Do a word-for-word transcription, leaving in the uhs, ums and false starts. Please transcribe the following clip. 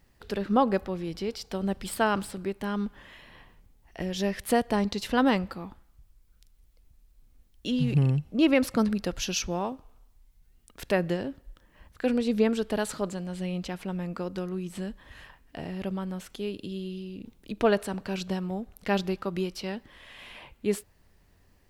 których mogę powiedzieć, to napisałam sobie tam, że chcę tańczyć flamenko. I mhm. nie wiem, skąd mi to przyszło wtedy. W każdym razie wiem, że teraz chodzę na zajęcia flamenko do Luizy Romanowskiej i, i polecam każdemu, każdej kobiecie. Jest